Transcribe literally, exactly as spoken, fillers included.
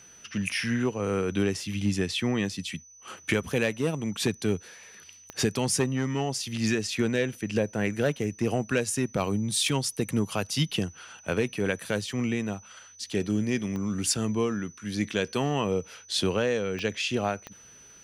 culture, euh, de la civilisation et ainsi de suite. Puis après la guerre, donc cette, euh, cet enseignement civilisationnel fait de latin et de grec a été remplacé par une science technocratique avec euh, la création de l'E N A. Ce qui a donné, donc, le symbole le plus éclatant euh, serait euh, Jacques Chirac.